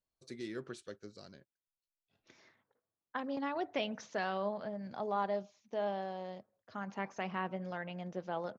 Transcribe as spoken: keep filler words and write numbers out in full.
to get your perspectives on it. I mean, I would think so. And a lot of the contacts I have in learning and development